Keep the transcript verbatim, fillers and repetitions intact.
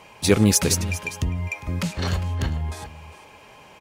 Зернистость.